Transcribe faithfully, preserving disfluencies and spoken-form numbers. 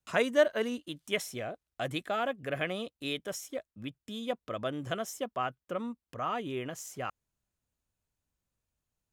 हैदर् अली इत्यस्य अधिकारग्रहणे एतस्य वित्तीयप्रबन्धनस्य पात्रं प्रायेण स्यात्।